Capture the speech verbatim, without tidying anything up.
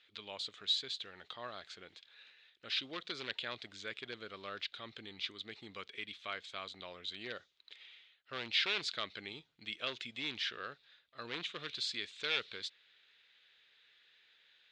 the loss of her sister in a car accident. Now, she worked as an account executive at a large company, and she was making about eighty-five thousand dollars a year. Her insurance company, the L T D insurer, arranged for her to see a therapist.